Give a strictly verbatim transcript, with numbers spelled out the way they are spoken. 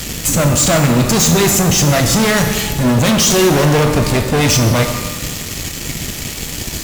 from starting with this wave function right here, and eventually we'll end up with the equation right